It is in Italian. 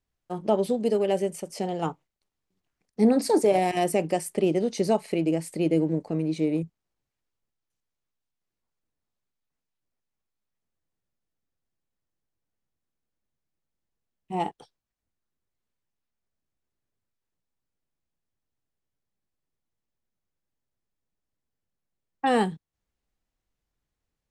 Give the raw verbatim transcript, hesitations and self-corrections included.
dopo subito quella sensazione là. E non so se è, se è gastrite, tu ci soffri di gastrite comunque, mi dicevi. Eh, eh,